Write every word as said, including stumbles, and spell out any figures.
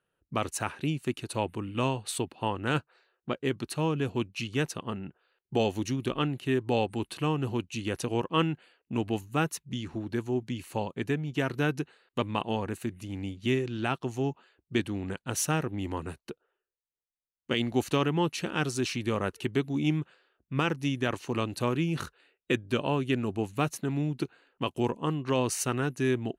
بر تحریف کتاب الله سبحانه و ابطال حجیت آن، با وجود آن که با بطلان حجیت قرآن نبوت بیهوده و بیفائده می گردد و معارف دینیه لغو و بدون اثر می ماند. و این گفتار ما چه ارزشی دارد که بگوییم مردی در فلان تاریخ ادعای نبوت نمود و قرآن را سند